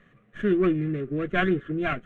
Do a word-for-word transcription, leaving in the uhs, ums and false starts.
是位于美国加利福尼亚